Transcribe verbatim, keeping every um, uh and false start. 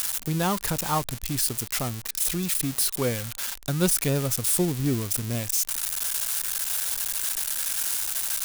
We now cut out a piece of the trunk three feet square, and this gave us a full view of the nest.